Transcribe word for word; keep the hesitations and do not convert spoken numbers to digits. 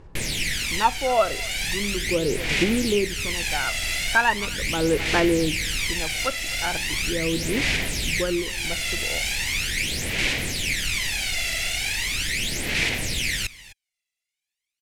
nafoore dundugore ɗum leydi Sénégal kala neɗɗo ɓaleejo ina foti arde ƴeewde golle masibo o